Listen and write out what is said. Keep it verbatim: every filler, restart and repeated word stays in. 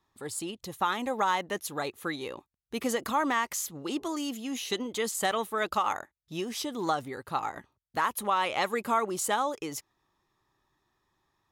seat to find a ride that's right for you. Because at CarMax, we believe you shouldn't just settle for a car. You should love your car. That's why every car we sell is